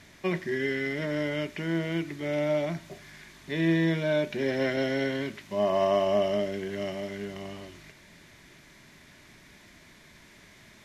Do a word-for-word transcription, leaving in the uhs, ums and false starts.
Kötöttbe életet pályáját.